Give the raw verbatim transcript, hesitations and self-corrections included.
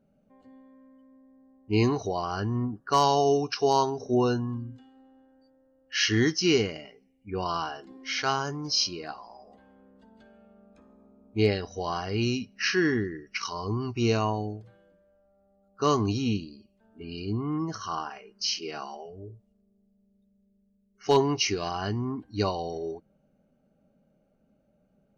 明还高窗昏，时见远山小。缅怀赤城标，更忆临海桥。风泉有